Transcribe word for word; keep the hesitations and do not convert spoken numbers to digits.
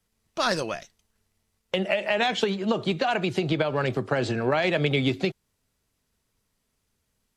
by the way. And, and, and actually, look, you got to be thinking about running for president, right? I mean, are you think